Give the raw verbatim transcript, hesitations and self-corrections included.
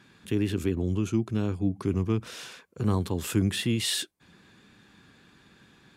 Er is er veel onderzoek naar hoe kunnen we een aantal functies